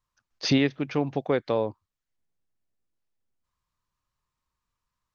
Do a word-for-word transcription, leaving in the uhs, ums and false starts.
Sí, escucho un poco de todo.